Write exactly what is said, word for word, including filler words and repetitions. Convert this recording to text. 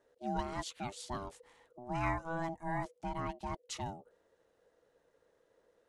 You ask yourself, where on earth did I get to?